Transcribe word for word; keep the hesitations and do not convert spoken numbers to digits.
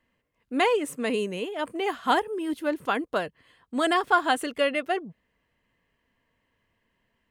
میں اس مہینے اپنے ہر میوچول فنڈ پر منافع حاصل کرنے پر